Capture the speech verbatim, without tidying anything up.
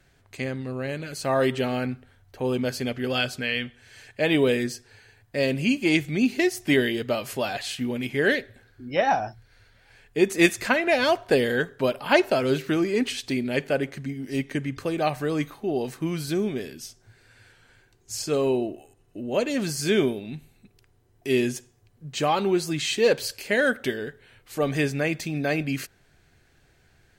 Camarena. Sorry, John. Totally messing up your last name. Anyways, and he gave me his theory about Flash. You want to hear it? Yeah. It's it's kind of out there, but I thought it was really interesting. I thought it could be it could be played off really cool of who Zoom is. So, what if Zoom is John Wesley Shipp's character from his nineteen ninety